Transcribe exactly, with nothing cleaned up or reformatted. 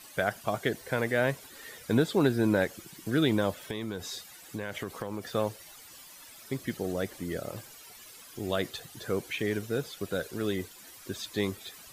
back pocket kind of guy. And this one is in that really now famous natural chrome Excel. I think people like the uh, light taupe shade of this with that really distinct